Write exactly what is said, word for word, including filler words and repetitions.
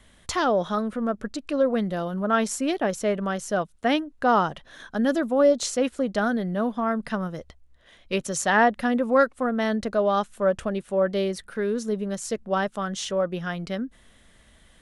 towel hung from a particular window, and when I see it I say to myself, thank God, another voyage safely done and no harm come of it. It's a sad kind of work for a man to go off for a twenty-four days' cruise, leaving a sick wife on shore behind him.